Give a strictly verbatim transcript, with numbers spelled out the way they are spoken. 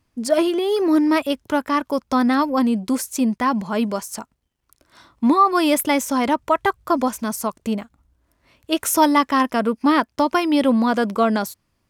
जहिल्यै मनमा एक प्रकारको तनाउ अनि दुश्चिन्ता भइबस्छ। म अब यसलाई सहेर पटक्क बस्न सक्तिनँ। एक सल्लाहकारका रूपमा तपाईँ मेरो मद्दत गर्न